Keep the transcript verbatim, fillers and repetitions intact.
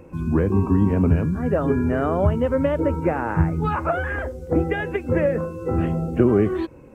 Red and green M and M's? I don't know. I never met the guy. He does exist. To